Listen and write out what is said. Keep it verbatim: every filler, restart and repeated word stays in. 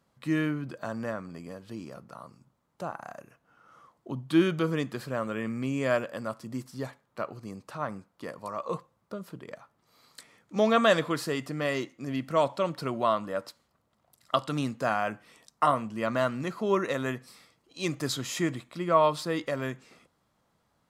Gud är nämligen redan där. Och du behöver inte förändra dig mer än att i ditt hjärta och din tanke vara öppen för det. Många människor säger till mig när vi pratar om tro och andlighet att de inte är andliga människor eller inte så kyrkliga av sig eller